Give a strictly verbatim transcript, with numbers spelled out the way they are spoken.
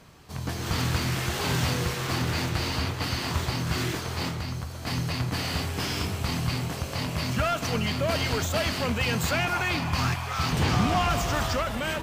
Just when you thought you were safe from the insanity, Monster Truck Man